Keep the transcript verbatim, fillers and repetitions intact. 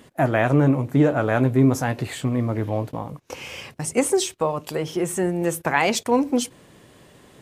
erlernen und wieder erlernen, wie wir es eigentlich schon immer gewohnt waren. Was ist denn sportlich? Sind es drei Stunden